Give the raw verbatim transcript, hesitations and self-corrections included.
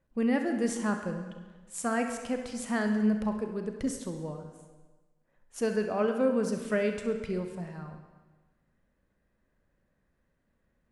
Whenever this happened, Sikes kept his hand in the pocket where the pistol was, so that Oliver was afraid to appeal for help.